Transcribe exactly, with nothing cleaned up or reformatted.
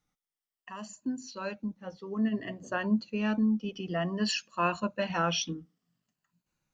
Erstens sollten Personen entsandt werden, die die Landessprache beherrschen.